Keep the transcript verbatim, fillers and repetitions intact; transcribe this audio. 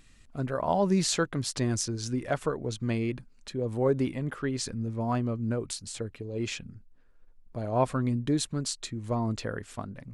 Under all these circumstances, the effort was made to avoid the increase in the volume of notes in circulation by offering inducements to voluntary funding.